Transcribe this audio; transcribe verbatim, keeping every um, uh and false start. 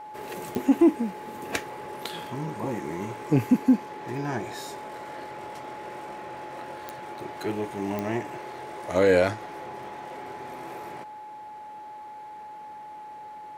Don't bite me. Very nice. Good looking one, right? Oh yeah.